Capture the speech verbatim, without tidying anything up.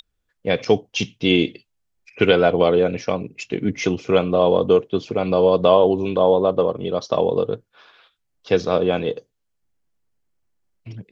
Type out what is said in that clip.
Yani çok ciddi süreler var yani şu an işte üç yıl süren dava, dört yıl süren dava, daha uzun davalar da var, miras davaları. Keza yani